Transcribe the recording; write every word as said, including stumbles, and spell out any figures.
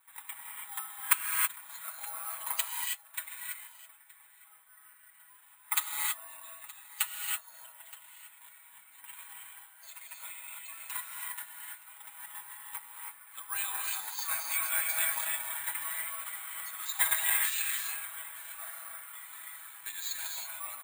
They just snap on.